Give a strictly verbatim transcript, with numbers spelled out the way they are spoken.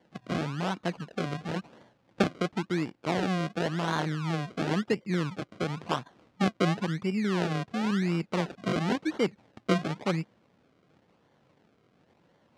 มากกันเถอะนะคะสถิติก็มีประมาณหนึ่งแสนเจ็ดหมื่นเปอร์เซ็นต์ค่ะนี่เป็นคอนเทนต์เรียนที่มีประสิทธิภาพพิเศษเป็นคน